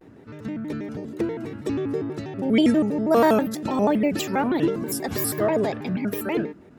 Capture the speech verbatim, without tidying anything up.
We loved all your drawings of Scarlet and her friend.